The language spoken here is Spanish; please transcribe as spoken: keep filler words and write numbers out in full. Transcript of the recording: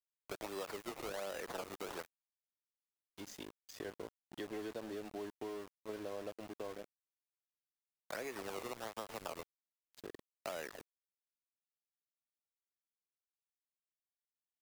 lugares que se da esa situación. Y sí, cierto. Yo creo que también voy por, por el lado de la computadora. Para que si nosotros vamos a sonarlo. Sí. A ver.